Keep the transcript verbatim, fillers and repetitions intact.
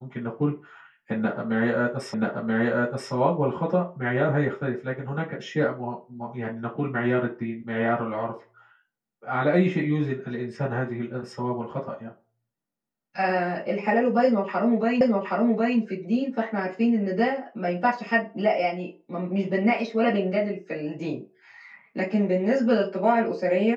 ممكن نقول إن معيار الص إن معيار الصواب والخطأ معيارها يختلف، لكن هناك أشياء مه م يعني نقول معيار الدين، معيار العُرف، على أي شيء يوزن الإنسان هذه ال الصواب والخطأ يعني؟ آآ الحلال باين والحرام باين والحرام باين في الدين، فإحنا عارفين إن ده ما ينفعش حد لأ يعني م مش بنناقش ولا بنجادل في الدين، لكن بالنسبة للطباع الأسرية